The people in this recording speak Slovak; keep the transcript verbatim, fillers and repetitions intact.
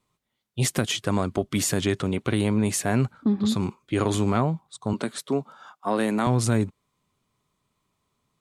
Nestačí tam len popísať, že je to nepríjemný sen, mm-hmm. to som vyrozumel z kontextu, ale je naozaj